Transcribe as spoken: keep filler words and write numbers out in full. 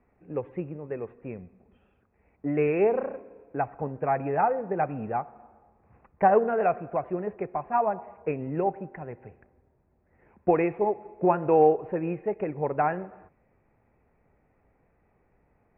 los signos de los tiempos, leer las contrariedades de la vida, cada una de las situaciones que pasaban en lógica de fe. Por eso, cuando se dice que el Jordán